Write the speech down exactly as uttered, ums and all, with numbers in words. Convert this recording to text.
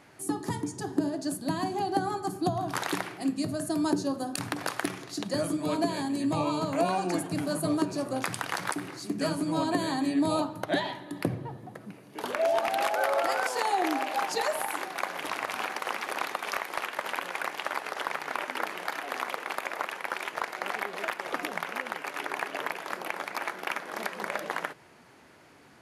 So kind to her, just lie her down on the floor and give her so much of the she doesn't want any more. Oh, just give her so much of the she doesn't want any more. Dankeschön. Tschüss.